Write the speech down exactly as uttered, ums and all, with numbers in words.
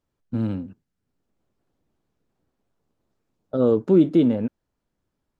嗯，呃，不一定呢。